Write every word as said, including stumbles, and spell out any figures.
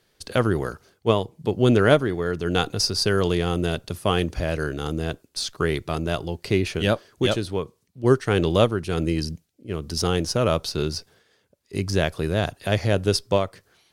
everywhere. Well, but when they're everywhere, they're not necessarily on that defined pattern, on that scrape, on that location, yep, which yep. is what we're trying to leverage on these, you know, design setups is exactly that. I had this buck